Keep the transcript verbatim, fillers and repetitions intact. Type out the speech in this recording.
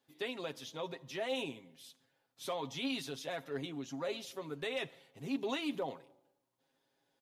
fifteen lets us know that James saw Jesus after he was raised from the dead, and he believed on him.